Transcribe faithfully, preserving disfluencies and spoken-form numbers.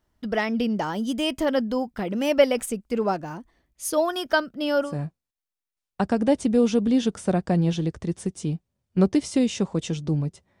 ಬ್ರ್ಯಾಂಡಿಂದ ಇದೇ ಥರದ್ದು ಕಡ್ಮೆ ಬೆಲೆಗ್ ಸಿಗ್ತಿರುವಾಗ ಸೋನಿ ಕಂಪ್ನಿಯೋರು... А когда тебе уже ближе к сорока, нежели к тридцати, но ты все еще хочешь думать,